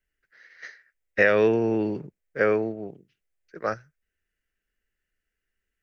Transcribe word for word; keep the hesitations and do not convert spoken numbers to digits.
É o. É o. Sei lá.